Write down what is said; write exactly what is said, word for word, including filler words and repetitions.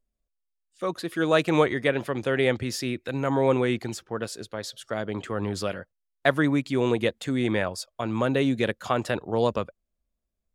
Folks, if you're liking what you're getting from thirty M P C, the number one way you can support us is by subscribing to our newsletter. Every week, you only get two emails. On Monday, you get a content roll-up of